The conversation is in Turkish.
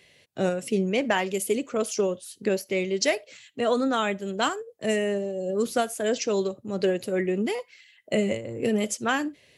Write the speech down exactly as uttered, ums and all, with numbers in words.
e, filmi, belgeseli Crossroads gösterilecek ve onun ardından e, Vuslat Saraçoğlu moderatörlüğünde e, yönetmen